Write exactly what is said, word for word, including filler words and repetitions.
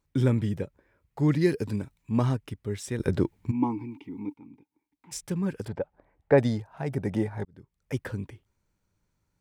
ꯂꯝꯕꯤꯗ ꯀꯨꯔꯤꯌꯔ ꯑꯗꯨꯅ ꯃꯍꯥꯛꯀꯤ ꯄꯥꯔꯁꯦꯜ ꯑꯗꯨ ꯃꯥꯡꯍꯟꯈꯤꯕ ꯃꯇꯝꯗ ꯀꯁꯇꯃꯔ ꯑꯗꯨꯗ ꯀꯔꯤ ꯍꯥꯏꯒꯗꯒꯦ ꯍꯥꯏꯕꯗꯨ ꯑꯩ ꯈꯪꯗꯦ꯫